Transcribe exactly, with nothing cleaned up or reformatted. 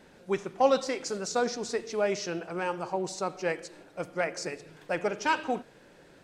with the politics and the social situation around the whole subject of Brexit. They've got a chap called